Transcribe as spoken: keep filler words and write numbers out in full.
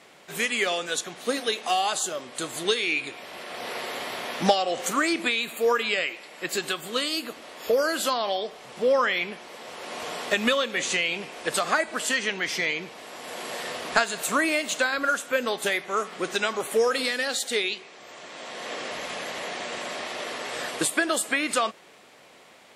Video in this completely awesome DeVlieg Model three B forty-eight. It's a DeVlieg horizontal boring and milling machine. It's a high precision machine. Has a three inch diameter spindle taper with the number forty N S T. The spindle speeds on